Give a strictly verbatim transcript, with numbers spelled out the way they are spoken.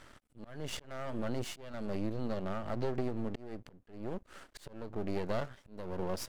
மனுஷனா மனுஷியா நம்ம இருந்தோம்னா அதோடைய முடிவை பற்றியும் சொல்லக்கூடியதா இந்த ஒரு வசனம்.